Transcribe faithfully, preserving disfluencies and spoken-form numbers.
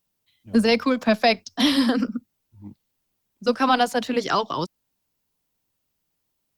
Ja. Sehr cool, perfekt. Mhm. So kann man das natürlich auch aus